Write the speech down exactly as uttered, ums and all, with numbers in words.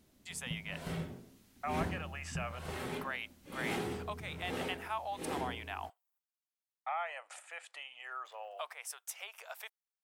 What did you say you get? Oh, I get at least seven. Great, great. Okay, and, and how old, Tom, are you now? I am fifty years old. Okay, so take a fifty...